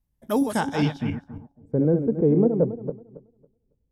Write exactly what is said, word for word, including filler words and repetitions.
ɗauka aiki sannan suka yi masa